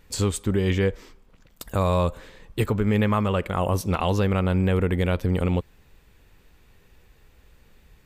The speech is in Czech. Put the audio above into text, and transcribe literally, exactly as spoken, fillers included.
co jsou studie, že uh, jakoby my nemáme lék na, na Alzheimera, na neurodegenerativní onemocnění.